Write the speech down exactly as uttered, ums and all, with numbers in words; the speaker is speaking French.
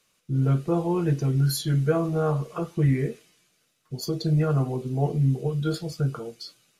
La parole est à Monsieur Bernard Accoyer, pour soutenir l'amendement numéro deux cent cinquante.